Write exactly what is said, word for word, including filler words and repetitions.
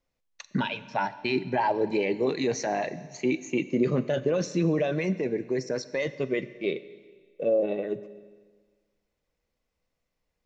Ma infatti, bravo Diego, io sa, sì, sì, ti ricontatterò sicuramente per questo aspetto perché eh,